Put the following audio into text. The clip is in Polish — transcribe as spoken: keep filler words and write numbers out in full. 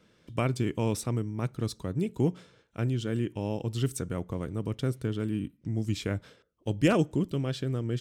bardziej o samym makroskładniku, aniżeli o odżywce białkowej. No bo często jeżeli mówi się o białku, to ma się na myśli